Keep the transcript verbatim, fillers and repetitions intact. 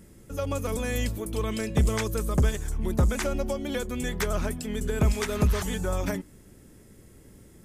Mais além, futuramente pra você saber. Muita pensando na família do nigga que me dera mudar nossa vida.